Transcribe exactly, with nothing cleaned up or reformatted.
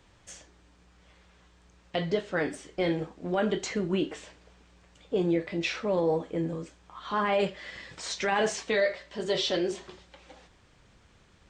a difference in one to two weeks in your control in those high stratospheric positions.